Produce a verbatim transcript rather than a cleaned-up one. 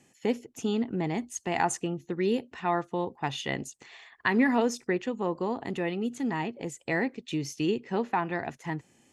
fifteen minutes by asking three powerful questions. I'm your host, Rachel Vogel, and joining me tonight is Eric Giusti, co-founder of tenth